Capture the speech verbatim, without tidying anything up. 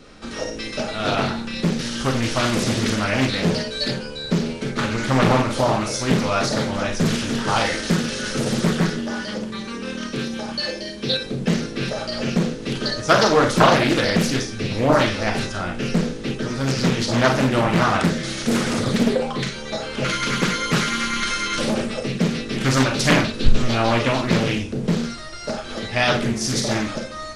uh, couldn't be finding seizures about anything. I would come home and falling asleep the last couple nights and just been tired. It's not that work's hard either, it's just boring half the time. Sometimes there's just nothing going on. Because I'm a temp, you know, I don't really have consistent